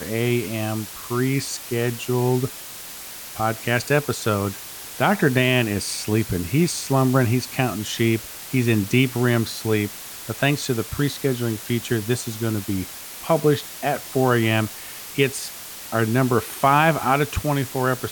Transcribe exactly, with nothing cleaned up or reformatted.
A M pre-scheduled podcast episode. Doctor Dan is sleeping. He's slumbering. He's counting sheep. He's in deep R E M sleep. But thanks to the pre-scheduling feature, this is going to be published at four a.m. It's our number five out of twenty-four episodes.